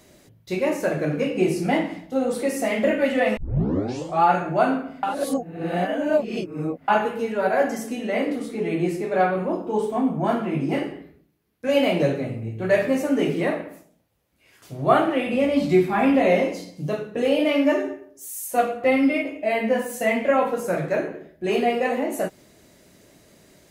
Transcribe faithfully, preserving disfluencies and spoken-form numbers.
ठीक है, सर्कल के केस में। तो उसके सेंटर पे जो है आर वन आर्क के द्वारा जिसकी लेंथ उसके रेडियस के बराबर हो तो उसको हम वन रेडियन प्लेन एंगल कहेंगे। तो डेफिनेशन देखिए, one radian is defined as the plane angle subtended at the centre of a circle. Plane angle है